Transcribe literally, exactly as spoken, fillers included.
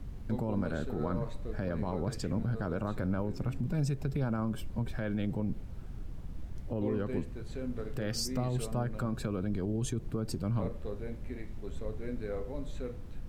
kolme D-kuvan heidän vauvasta silloin, kun he kävi Rakenne-Ultrassa, mutta en sitten tiedä, onko heillä niin kuin ollut joku testaus tai onko se ollut jotenkin uusi juttu, että sit on haluttu.